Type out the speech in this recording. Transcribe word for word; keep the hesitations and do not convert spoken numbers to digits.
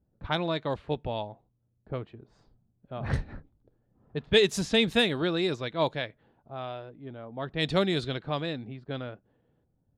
kind of like our football coaches. Uh, it's it's the same thing. It really is. Like, okay, uh, you know, Mark D'Antonio is going to come in. He's going to